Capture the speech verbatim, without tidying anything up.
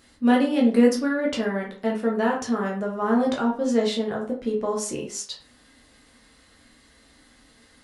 Money and goods were returned, and from that time the violent opposition of the people ceased.